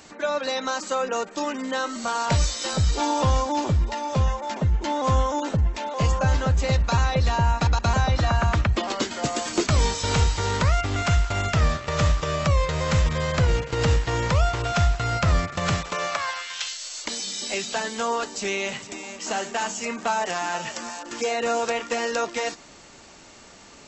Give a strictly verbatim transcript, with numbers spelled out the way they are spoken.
Problema solo tú nada más. Uh, uh, uh, uh, uh. Esta noche baila, baila. Esta noche salta sin parar. Quiero verte en lo que